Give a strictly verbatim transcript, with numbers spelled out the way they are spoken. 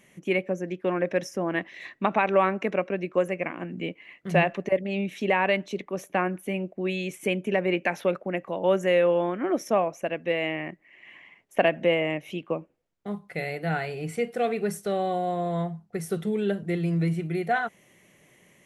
Sentire cosa dicono le persone, ma parlo anche proprio di cose grandi, cioè Mh-mh. potermi infilare in circostanze in cui senti la verità su alcune cose o non lo so, sarebbe sarebbe figo. Okay, dai, se trovi questo questo tool dell'invisibilità